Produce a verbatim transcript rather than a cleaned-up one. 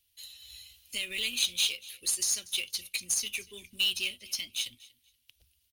Their relationship was the subject of considerable media attention.